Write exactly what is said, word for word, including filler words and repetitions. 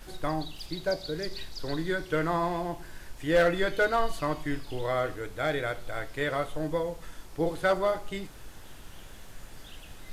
Qui t'appelait son lieutenant. Fier lieutenant, sens-tu le courage d'aller l'attaquer à son bord pour savoir qui